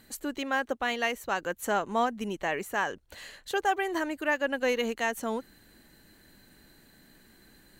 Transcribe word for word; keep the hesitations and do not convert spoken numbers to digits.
स्तुतिमा तपाईलाई स्वागत छ। म दिनिता रिसाल। श्रोतावृन्द, हामी कुरा गर्न गइरहेका छौं